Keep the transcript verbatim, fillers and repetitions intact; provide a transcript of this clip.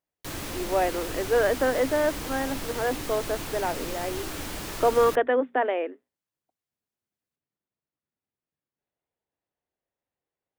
Y bueno, eso, eso, eso es una de las mejores cosas de la vida. Y como que te gusta leer.